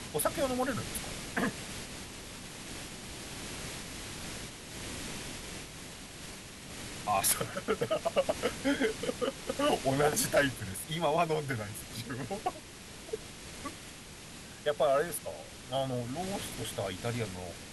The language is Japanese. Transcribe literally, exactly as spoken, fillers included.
お酒を飲まれるんですか？あ、そう同じタイプです。今は飲んでないです、自分も。やっぱりあれですか、あのローストしたイタリアンの